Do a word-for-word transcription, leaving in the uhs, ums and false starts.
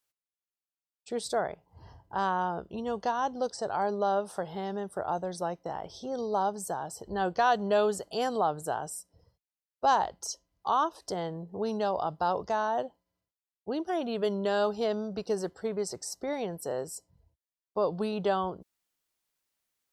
True story. Uh, you know, God looks at our love for him and for others like that. He loves us. Now, God knows and loves us, but often we know about God. We might even know him because of previous experiences, but we don't